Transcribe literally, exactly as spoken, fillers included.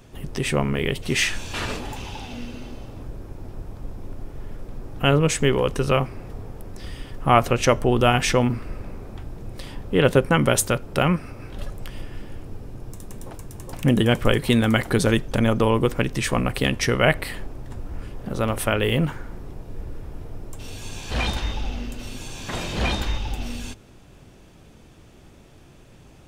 Itt is van még egy kis... Ez most mi volt ez a hátra csapódásom? Életet nem vesztettem. Mindegy, megpróbáljuk innen megközelíteni a dolgot, mert itt is vannak ilyen csövek. Ezen a felén.